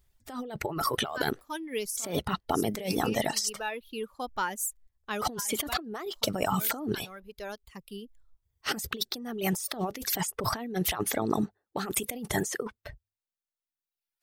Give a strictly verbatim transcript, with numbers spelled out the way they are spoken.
Sluta hålla på med chokladen, säger pappa med dröjande röst. Konstigt att han märker vad jag har för mig. Hans blick är nämligen stadigt fäst på skärmen framför honom och han tittar inte ens upp.